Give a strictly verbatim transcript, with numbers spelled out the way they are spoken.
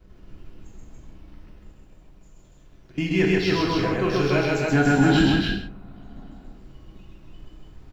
Привет, Джордж, я тоже рад тебя слышать.